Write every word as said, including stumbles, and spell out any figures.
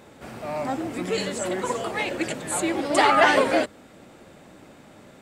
Um, we can't just, oh great, we can see him die.